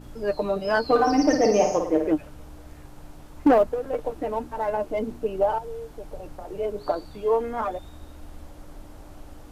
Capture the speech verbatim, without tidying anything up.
de comunidad solamente tenía asociación. Nosotros le cogemos para las entidades, Secretaría de Educación, a la